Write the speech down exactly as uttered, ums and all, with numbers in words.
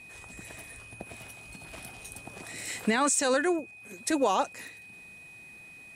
Now let's tell her to, to walk.